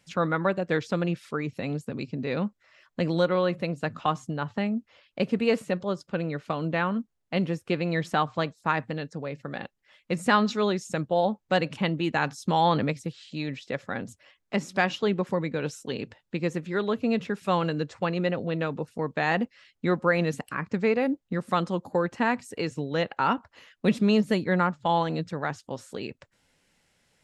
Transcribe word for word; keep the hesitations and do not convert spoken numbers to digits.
to remember that there's so many free things that we can do, like literally things that cost nothing. It could be as simple as putting your phone down and just giving yourself like five minutes away from it. It sounds really simple, but it can be that small, and it makes a huge difference, especially before we go to sleep. Because if you're looking at your phone in the twenty minute window before bed, your brain is activated, your frontal cortex is lit up, which means that you're not falling into restful sleep.